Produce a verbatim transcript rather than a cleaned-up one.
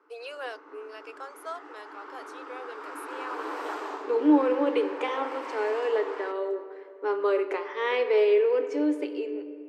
Hình như là là cái concert mà có cả G-Dragon cả xê lờ đúng không nhỉ? Đúng rồi, đúng rồi, đỉnh cao luôn. Trời ơi, lần đầu mà mời được cả hai về luôn chứ xịn.